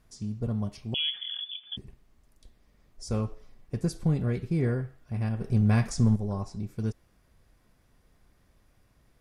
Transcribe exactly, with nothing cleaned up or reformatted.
but a much lower altitude. So at this point right here, I have a maximum velocity for this.